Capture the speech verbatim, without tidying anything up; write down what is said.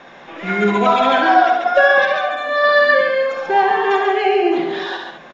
You wanna